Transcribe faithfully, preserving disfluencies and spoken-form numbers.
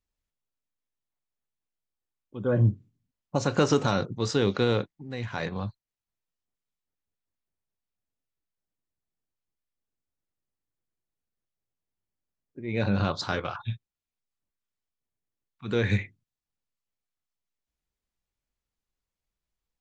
不对，哈萨克斯坦不是有个内海吗？这个应该很好猜吧？不对，